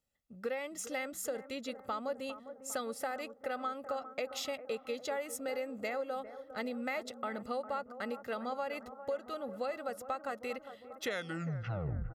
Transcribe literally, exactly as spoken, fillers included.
grand slam सर्ती जिखपामदीं संवसारीक क्रमांक एकशें एकेचाळीस मेरेन देंवलो आनी मॅच अणभवपाक आनी क्रमवारींत परतून वयर वचपा खातीर चॅलेंज